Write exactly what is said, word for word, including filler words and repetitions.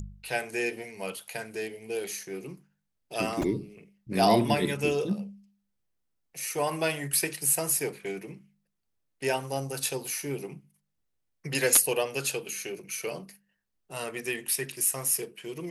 Kendi evim var. Kendi evimde yaşıyorum. Am, Peki ya ne üzere Almanya'da yapıyorsun? şu an ben yüksek lisans yapıyorum. Bir yandan da çalışıyorum. Bir restoranda çalışıyorum şu an. Aa, bir de yüksek lisans yapıyorum.